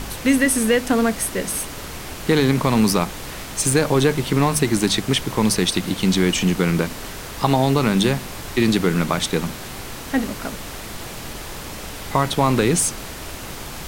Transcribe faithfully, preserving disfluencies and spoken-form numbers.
Biz de sizleri tanımak isteriz. Gelelim konumuza. Size Ocak iki bin on sekiz'de çıkmış bir konu seçtik ikinci ve üçüncü bölümde. Ama ondan önce birinci bölümle başlayalım. Hadi bakalım. Part bir'dayız.